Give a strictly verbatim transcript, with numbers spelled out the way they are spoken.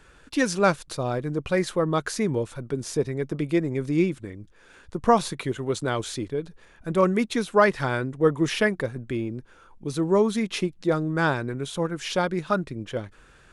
Lydia's left side, in the place where Maximov had been sitting at the beginning of the evening. The prosecutor was now seated, and on Mitya's right hand, where Grushenka had been, was a rosy-cheeked young man in a sort of shabby hunting jacket.